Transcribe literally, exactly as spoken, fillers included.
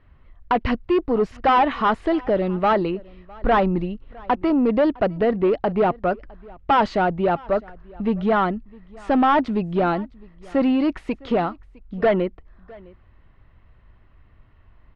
ਅਠੱਤੀ ਪੁਰਸਕਾਰ ਹਾਸਲ ਕਰਨ ਵਾਲੇ ਪ੍ਰਾਇਮਰੀ ਅਤੇ ਮਿਡਲ ਪੱਧਰ ਦੇ ਅਧਿਆਪਕ, ਭਾਸ਼ਾ ਅਧਿਆਪਕ, ਵਿਗਿਆਨ, ਸਮਾਜ ਵਿਗਿਆਨ, ਸਰੀਰਕ ਸਿੱਖਿਆ, ਗਣਿਤ,